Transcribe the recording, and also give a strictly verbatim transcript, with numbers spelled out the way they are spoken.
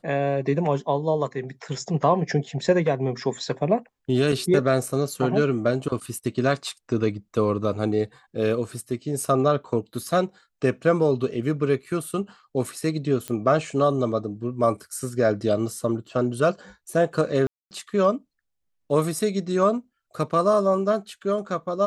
Ee, dedim "Ac- Allah Allah dedim, bir tırstım, tamam mı? Çünkü kimse de gelmemiş ofise falan. Ya Bir, işte ben sana aha, söylüyorum, bence ofistekiler çıktı da gitti oradan. Hani e, ofisteki insanlar korktu. Sen deprem oldu, evi bırakıyorsun, ofise gidiyorsun. Ben şunu anlamadım, bu mantıksız geldi, yanlışsam lütfen düzelt. Sen ka- evden çıkıyorsun, ofise gidiyorsun, kapalı alandan çıkıyorsun, kapalı